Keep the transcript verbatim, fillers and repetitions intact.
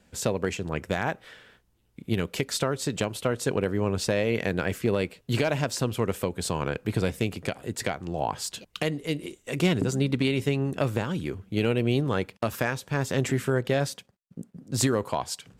celebration like that, you know, kickstarts it, jumpstarts it, whatever you want to say. And I feel like you got to have some sort of focus on it because I think it got, it's gotten lost. And, and it, again, it doesn't need to be anything of value. You know what I mean? Like a fast pass entry for a guest, zero cost.